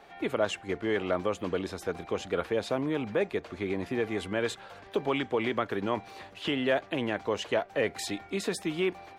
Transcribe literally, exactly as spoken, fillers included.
Η φράση που είχε πει ο Ιρλανδός νομπελίστας θεατρικός συγγραφέας Σάμιουελ Μπέκετ, που είχε γεννηθεί τέτοιες μέρες το πολύ πολύ μακρινό χίλια εννιακόσια έξι. Είσαι στη γη,